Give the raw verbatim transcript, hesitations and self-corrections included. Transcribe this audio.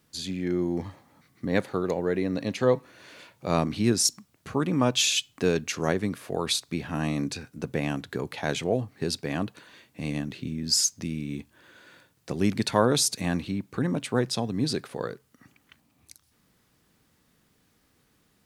as you may have heard already in the intro, um, he is pretty much the driving force behind the band Go Casual, his band, and he's the the lead guitarist, and he pretty much writes all the music for it.